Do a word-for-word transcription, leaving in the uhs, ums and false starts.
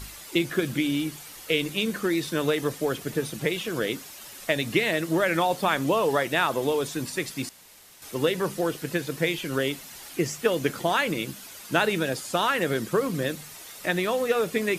It could be an increase in the labor force participation rate. And again, we're at an all-time low right now, the lowest since sixty. The labor force participation rate is still declining, not even a sign of improvement. And the only other thing they